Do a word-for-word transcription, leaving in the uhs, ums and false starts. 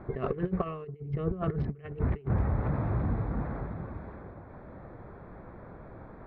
cowok itu kalau jadi cowok tuh harus berani cringe.